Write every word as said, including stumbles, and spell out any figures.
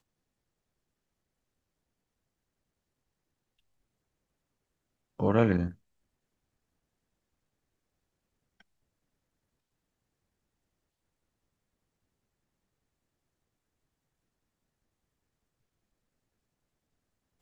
Órale.